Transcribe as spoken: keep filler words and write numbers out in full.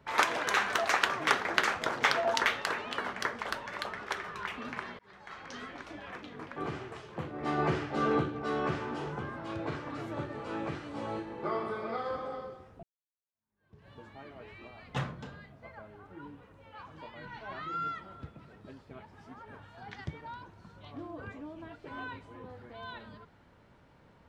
No, do you know my friend used to live there?